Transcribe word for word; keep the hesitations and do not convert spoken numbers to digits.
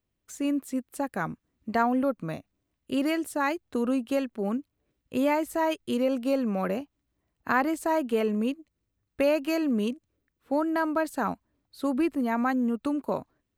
vaccine ᱥᱤᱫ ᱥᱟᱠᱟᱢ download ᱢᱮ ᱤᱨᱟᱹᱞ ᱥᱟᱭ ᱛᱩᱨᱩᱭᱜᱮᱞ ᱯᱩᱱ, ᱮᱭᱟᱭᱥᱟᱭ ᱤᱨᱟᱹᱞᱜᱮᱞ ᱢᱚᱲᱮ, ᱟᱨᱮᱥᱟᱭ ᱜᱮᱞᱢᱤᱛ, ᱯᱮᱜᱮᱞ ᱢᱤᱛ ᱯᱷᱚᱱ ᱱᱚᱢᱵᱚᱨ ᱥᱟᱣ ᱥᱩᱵᱤᱫᱷ ᱧᱟᱢᱟᱱ ᱧᱩᱛᱩᱢ ᱠᱚ